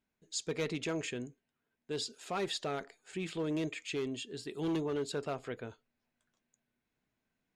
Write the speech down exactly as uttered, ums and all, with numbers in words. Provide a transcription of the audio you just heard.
Spaghetti Junction, this five-stack, free-flowing interchange is the only one in South Africa.